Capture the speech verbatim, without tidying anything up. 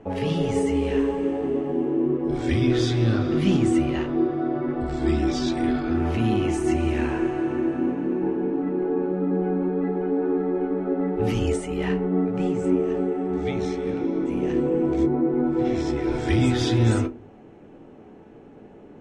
Vizia. Vizia. Vizia. Vizia. Vizia. Vizia. Vizia. Vizia. Vizia. Vizia.